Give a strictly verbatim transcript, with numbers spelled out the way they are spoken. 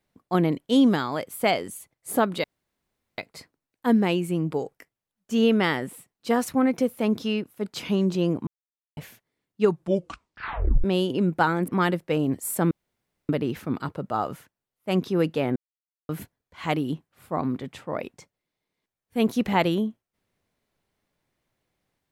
on an email, it says, subject, amazing book. Dear Maz, just wanted to thank you for changing my life. Your book, me in Barnes, might have been somebody from up above. Thank you again. Of Patty from Detroit. Thank you, Patty.